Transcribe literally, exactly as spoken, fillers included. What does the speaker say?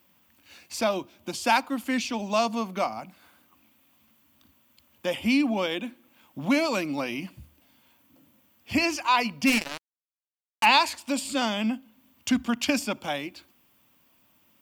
So the sacrificial love of God, that he would willingly, his idea, ask the Son to participate